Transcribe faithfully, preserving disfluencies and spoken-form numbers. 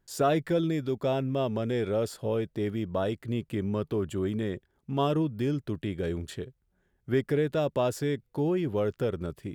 સાયકલની દુકાનમાં મને રસ હોય તેવી બાઇકની કિંમતો જોઈને મારું દિલ તૂટી ગયું છે. વિક્રેતા પાસે કોઈ વળતર નથી.